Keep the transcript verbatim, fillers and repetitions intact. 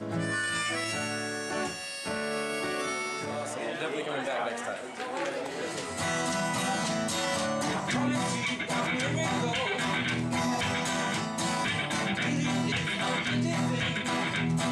Awesome. I'm definitely coming back next time.